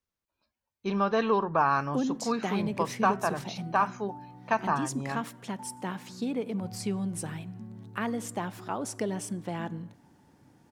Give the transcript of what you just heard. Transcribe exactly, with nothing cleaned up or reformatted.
Il modello urbano su cui fu impostata la città fu Catania. An diesem Kraftplatz darf jede Emotion sein. Alles darf rausgelassen werden.